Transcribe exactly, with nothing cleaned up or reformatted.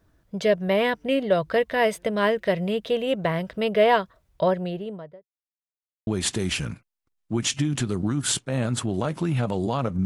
जब मैं अपने लॉकर का इस्तेमाल करने के लिए बैंक में गया और मेरी मदद station, which due to the roof spans will likely have a lot of